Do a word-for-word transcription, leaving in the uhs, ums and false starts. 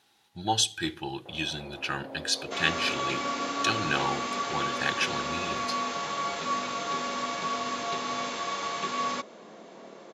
Most people using the term exponentially don't know what it actually means.